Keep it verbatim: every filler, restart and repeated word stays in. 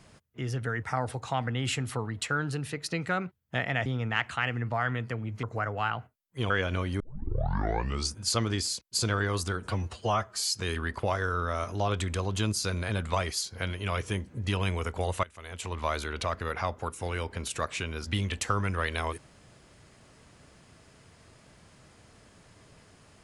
is a very powerful combination for returns in fixed income. And I think in that kind of an environment, then we've been for quite a while. You know, I know you. Some of these scenarios, they're complex. They require uh, a lot of due diligence and, and advice. And, you know, I think dealing with a qualified financial advisor to talk about how portfolio construction is being determined right now.